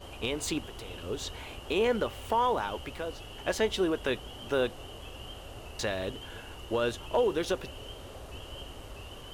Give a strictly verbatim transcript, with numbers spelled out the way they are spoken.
and seed potatoes, and the fallout, because essentially what the the said was, oh, there's a